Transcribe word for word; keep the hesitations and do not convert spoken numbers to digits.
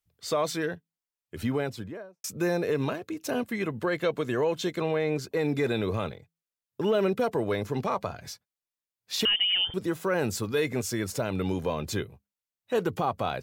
Saucier? If you answered yes, then it might be time for you to break up with your old chicken wings and get a new honey. Lemon pepper wing from Popeyes. Share it with your friends so they can see it's time to move on too. Head to Popeyes